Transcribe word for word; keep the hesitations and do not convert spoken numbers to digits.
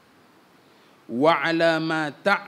Wa ala ma ta'